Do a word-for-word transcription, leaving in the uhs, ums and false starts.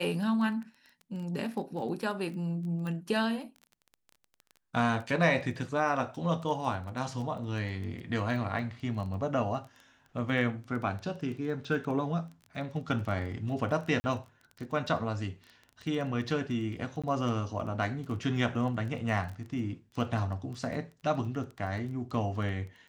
tiền hông anh? Ừm, để phục vụ cho việc, ừm, mình chơi ấy. À, cái này thì thực ra là cũng là câu hỏi mà đa số mọi người đều hay hỏi anh khi mà mới bắt đầu á. Và về về bản chất thì khi em chơi cầu lông á, em không cần phải mua vợt đắt tiền đâu. Cái quan trọng là gì? Khi em mới chơi thì em không bao giờ, gọi là, đánh như kiểu chuyên nghiệp, đúng không? Đánh nhẹ nhàng, thế thì vợt nào nó cũng sẽ đáp ứng được cái nhu cầu về